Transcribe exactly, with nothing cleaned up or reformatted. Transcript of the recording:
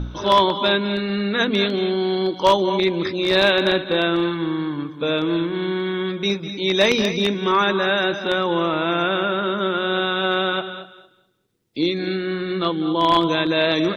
خافن من قوم خيانة فانبذ إليهم على سواء إن الله لا